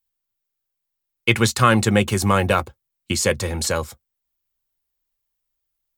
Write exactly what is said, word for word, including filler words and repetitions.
It was time to make his mind up, he said to himself.